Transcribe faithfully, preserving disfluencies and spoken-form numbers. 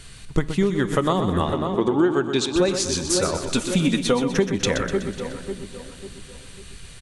Peculiar phenomenon where the river displaces itself to feed its own tributary.